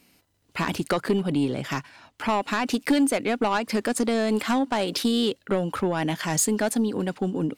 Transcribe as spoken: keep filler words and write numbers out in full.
พระอาทิตย์ก็ขึ้นพอดีเลยค่ะพอพระอาทิตย์ขึ้นเสร็จเรียบร้อยเธอก็จะเดินเข้าไปที่โรงครัวนะคะซึ่งก็จะมีอุณหภูมิ